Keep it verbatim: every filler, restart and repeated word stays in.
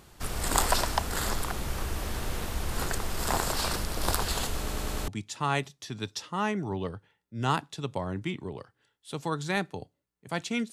will be tied to the time ruler, not to the bar and beat ruler. So for example, if I change